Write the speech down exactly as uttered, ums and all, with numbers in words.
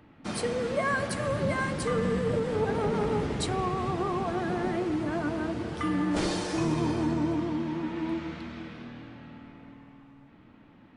주야 주야 주여 좋아야 기쁨